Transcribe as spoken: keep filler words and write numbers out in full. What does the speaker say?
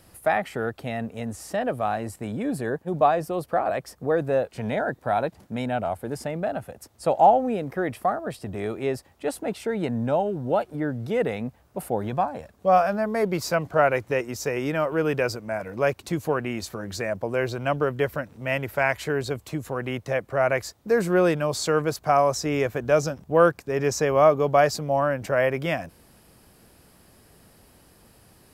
manufacturer can incentivize the user who buys those products where the generic product may not offer the same benefits. So all we encourage farmers to do is just make sure you know what you're getting before you buy it. Well, and there may be some product that you say, you know, it really doesn't matter. Like two four Ds, for example. There's a number of different manufacturers of two four D type products. There's really no service policy. If it doesn't work, they just say, well, I'll go buy some more and try it again.